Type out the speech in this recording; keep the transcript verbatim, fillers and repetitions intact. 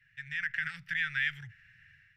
Не на канал три, а на Евро.